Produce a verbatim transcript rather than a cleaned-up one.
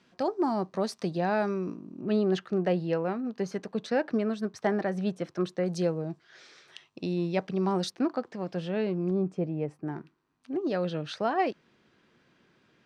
Потом, а, просто я м, мне немножко надоело. Ну, то есть я такой человек, мне нужно постоянно развитие в том, что я делаю. И я понимала, что, ну, как-то вот уже неинтересно. Ну, я уже ушла.